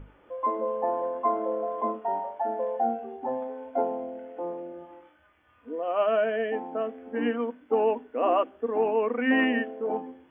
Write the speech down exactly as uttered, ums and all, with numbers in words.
Laita silto castro riso